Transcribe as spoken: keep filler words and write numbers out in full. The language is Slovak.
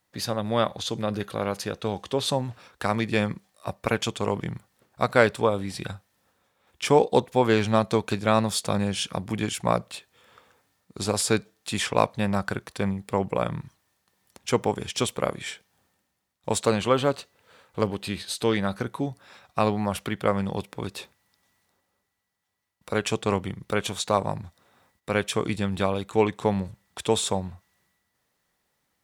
písaná moja osobná deklarácia toho, kto som, kam idem a prečo to robím. Aká je tvoja vízia? Čo odpovieš na to, keď ráno vstaneš a budeš mať, zase ti šlápne na krk ten problém? Čo povieš? Čo spravíš? Ostaneš ležať, lebo ti stojí na krku, alebo máš pripravenú odpoveď? Prečo to robím? Prečo vstávam? Prečo idem ďalej? Kvôli komu? Kto som?